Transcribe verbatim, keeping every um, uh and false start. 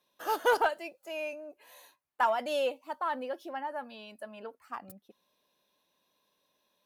จริงๆแต่ว่าดีถ้าตอนนี้ก็คิดว่าน่าจะมีจะมีลูกทันคิด